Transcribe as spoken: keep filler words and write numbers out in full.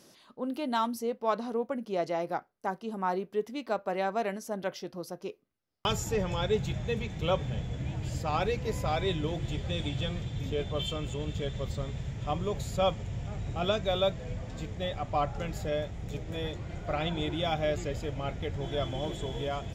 उनके नाम से पौधारोपण किया जाएगा ताकि हमारी पृथ्वी का पर्यावरण संरक्षित हो सके। आज से हमारे जितने भी क्लब हैं, सारे के सारे लोग, जितने रीजन चेयरपर्सन, जोन चेयरपर्सन, हम लोग सब अलग अलग जितने अपार्टमेंट्स है, जितने प्राइम एरिया है, जैसे मार्केट हो गया, मॉल्स हो गया,